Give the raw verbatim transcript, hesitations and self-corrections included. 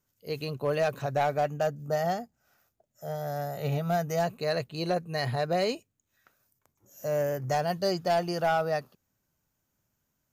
ඒකෙන් කොලයක් හදා ගන්නත් බෑ. එහෙම දෙයක් කියලා කියලාත් නෑ. හැබැයි දැනට ඉතාලි රාවයක්